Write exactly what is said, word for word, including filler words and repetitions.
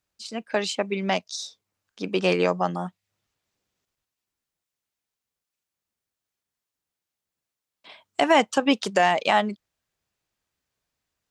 içine karışabilmek gibi geliyor bana. Evet, tabii ki de. Yani